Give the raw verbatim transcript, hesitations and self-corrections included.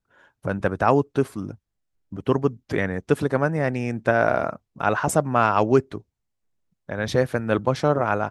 فانت بتعود طفل، بتربط يعني الطفل كمان، يعني انت على حسب ما عودته. يعني انا شايف ان البشر على